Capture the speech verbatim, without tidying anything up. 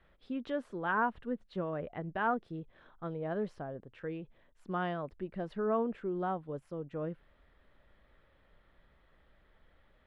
He just laughed with joy, and Balki, on the other side of the tree, smiled because her own true love was so joyful.